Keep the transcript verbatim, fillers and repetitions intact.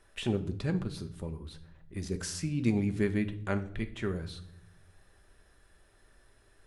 The description of the tempest that follows is exceedingly vivid and picturesque.